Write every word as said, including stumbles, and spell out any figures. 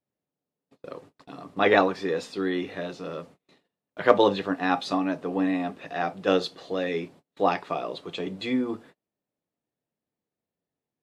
So uh, my Galaxy S three has a, a couple of different apps on it. The Winamp app does play FLAC files, which I do